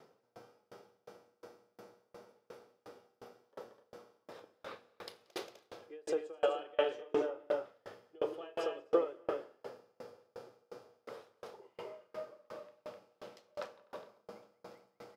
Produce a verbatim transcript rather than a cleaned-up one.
That's why a lot of guys run the no flats on the front.